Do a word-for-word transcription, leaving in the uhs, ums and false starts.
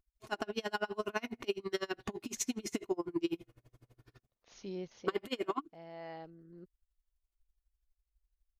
portata via dalla corrente in pochissimi secondi. Sì, sì. Ma è vero? Ehm,